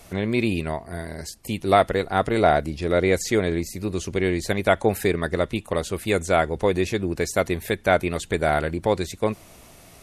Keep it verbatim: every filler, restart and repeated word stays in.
Nel mirino, eh, apre, apre l'Adige, la reazione dell'Istituto Superiore di Sanità conferma che la piccola Sofia Zago, poi deceduta, è stata infettata in ospedale. L'ipotesi con